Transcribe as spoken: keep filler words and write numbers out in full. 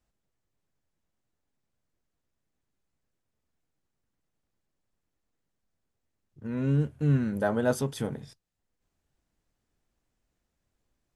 Mm, mm, dame las opciones.